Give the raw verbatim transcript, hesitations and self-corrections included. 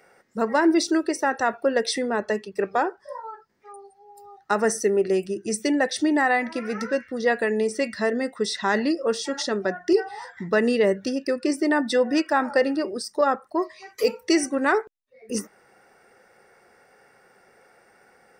भगवान विष्णु के साथ आपको लक्ष्मी माता की कृपा अवश्य मिलेगी। इस दिन लक्ष्मी नारायण की विधिवत पूजा करने से घर में खुशहाली और सुख संपत्ति बनी रहती है, क्योंकि इस दिन आप जो भी काम करेंगे उसको आपको इकतीस गुना इस